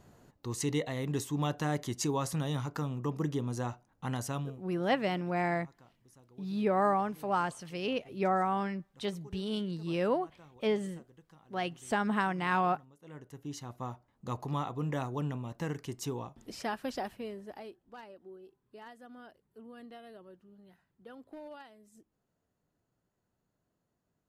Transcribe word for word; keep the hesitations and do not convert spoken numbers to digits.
To sai dai a yayin da su mata ke cewa suna yin hakan don burge maza, ana samu. We live in where your own philosophy, your own just being you is like somehow now. Matsalar ta fi shafa ga kuma abinda wannan matar ke cewa. Shafe-shafe yanzu ai ba ya boye ya zama ruwan dare ga duniya don kowa yanzu